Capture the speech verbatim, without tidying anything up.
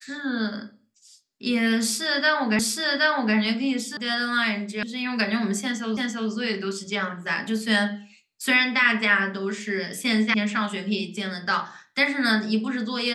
是，也是，但我感是，但我感觉可以是 deadline 这样，就是因为我感觉我们线下线下的作业都是这样子啊，就虽然虽然大家都是线下上学可以见得到，但是呢，一布置作业